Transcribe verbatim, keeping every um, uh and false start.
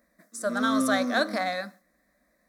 So then I was like, okay,